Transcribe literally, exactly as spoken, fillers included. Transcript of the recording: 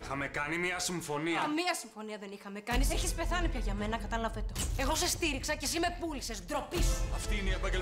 Είχαμε κάνει μια συμφωνία. Καμία συμφωνία δεν είχαμε κάνει. Έχεις πεθάνει πια για μένα, κατάλαβε το. Εγώ σε στήριξα και εσύ με πούλησες. Ντροπή σου. Αυτή είναι η επαγγελματική.